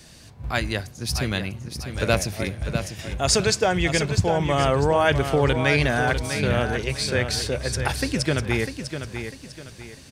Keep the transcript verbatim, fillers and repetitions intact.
I, yeah, there's too I, many. Yeah, there's too many. But that's a few. But that's a few. Uh, so this time you're uh, going to so perform uh, right before the main act, uh, the X X. Uh, it's, I think it's going to be. I think it's going to be.